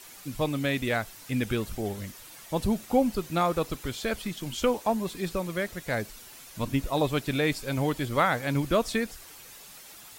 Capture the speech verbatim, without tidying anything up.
van de media in de beeldvorming. Want hoe komt het nou dat de perceptie soms zo anders is dan de werkelijkheid? Want niet alles wat je leest en hoort is waar. En hoe dat zit,